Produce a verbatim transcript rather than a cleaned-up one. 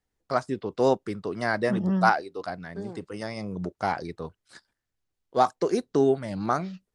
kelas ditutup pintunya, ada yang dibuka gitu kan. Nah ini tipenya yang ngebuka gitu. Waktu itu memang